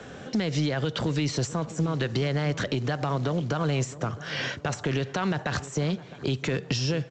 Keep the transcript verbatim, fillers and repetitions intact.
Ma vie à retrouver ce sentiment de bien-être et d'abandon dans l'instant, parce que le temps m'appartient et que je